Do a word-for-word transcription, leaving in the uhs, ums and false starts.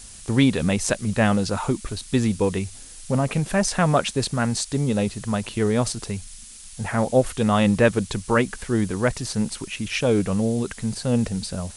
The reader may set me down as a hopeless busybody when I confess how much this man stimulated my curiosity, and how often I endeavoured to break through the reticence which he showed on all that concerned himself.